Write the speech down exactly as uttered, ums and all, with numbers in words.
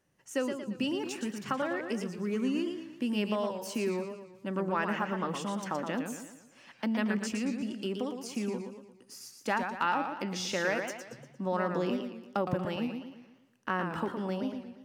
So being a truth teller is really being able to, number one, have emotional intelligence, and number two, be able to step up and share it vulnerably, openly, um, potently,